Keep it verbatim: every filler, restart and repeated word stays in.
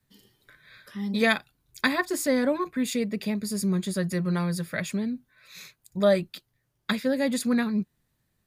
kind of. Yeah, I have to say I don't appreciate the campus as much as I did when I was a freshman. Like, I feel like I just went out and